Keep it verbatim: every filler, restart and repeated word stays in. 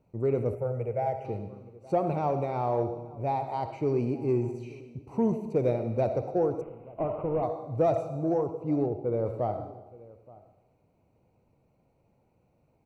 writ of affirmative action, somehow now that actually is proof to them that the courts are corrupt, thus more fuel for their fire.